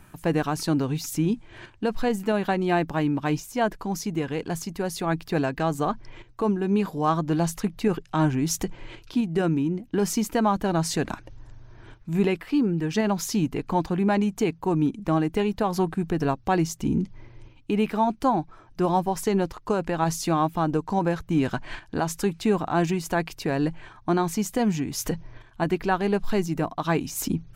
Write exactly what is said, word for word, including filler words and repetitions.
Fédération de Russie, le président iranien Ebrahim Raïssi a considéré la situation actuelle à Gaza comme le miroir de la structure injuste qui domine le système international. Vu les crimes de génocide et contre l'humanité commis dans les territoires occupés de la Palestine, il est grand temps de renforcer notre coopération afin de convertir la structure injuste actuelle en un système juste, a déclaré le président Raïssi.